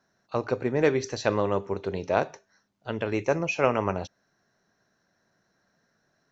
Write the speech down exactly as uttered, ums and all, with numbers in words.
El que a primera vista sembla una oportunitat, en realitat no serà una amenaça.